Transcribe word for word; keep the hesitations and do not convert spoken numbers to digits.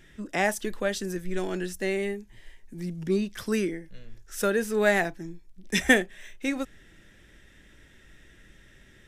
Ask your questions if you don't understand. Be clear. Mm. So this is what happened. He was